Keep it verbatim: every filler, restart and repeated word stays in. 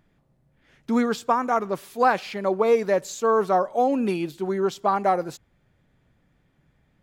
Do we respond out of the flesh in a way that serves our own needs? Do we respond out of the